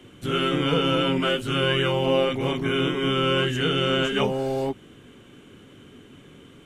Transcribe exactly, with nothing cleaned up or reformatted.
自没自由国歌是有